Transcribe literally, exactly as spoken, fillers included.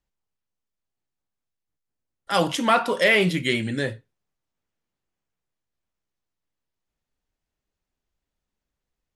Ah, Ultimato é endgame, né?